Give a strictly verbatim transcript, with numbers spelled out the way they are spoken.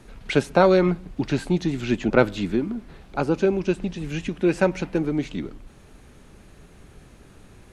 Przestałem uczestniczyć w życiu prawdziwym, a zacząłem uczestniczyć w życiu, które sam przedtem wymyśliłem.